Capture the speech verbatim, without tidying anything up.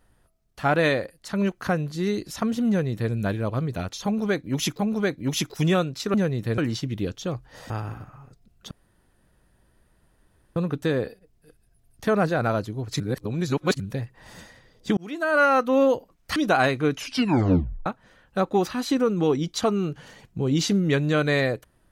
달에 착륙한 지 삼십 년이 되는 날이라고 합니다. 천구백육십구 년 칠월이 되는 이십 일이었죠. 아, 저, 저는 그때 태어나지 않아가지고 지금 너무 멋진데 지금 우리나라도 탑니다. 아예 그 추진을. 그래갖고 사실은 뭐 이천 뭐 이십 몇 년에